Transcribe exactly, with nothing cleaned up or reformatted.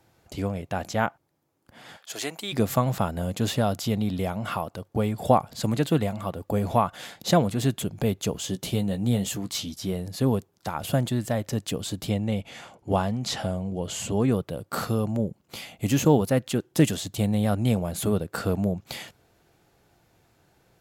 提供给大家。首先第一个方法呢，就是要建立良好的规划。什么叫做良好的规划？像我就是准备九十天的念书期间，所以我打算就是在这九十天内完成我所有的科目，也就是说我在就这九十天内要念完所有的科目。